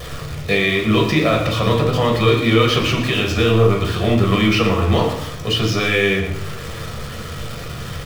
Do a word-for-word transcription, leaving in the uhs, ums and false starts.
לא תהיה, התחנות הפחמיות לא ישמשו כרזרבה ובחירום ולא יהיו שם ערימות, או שזה...